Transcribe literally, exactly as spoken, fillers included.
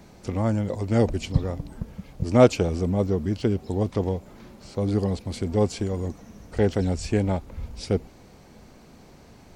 Stanovanje od neobičnog značaja za mlade obitelji, pogotovo s obzirom da smo svjedoci ovog kretanja cijena sve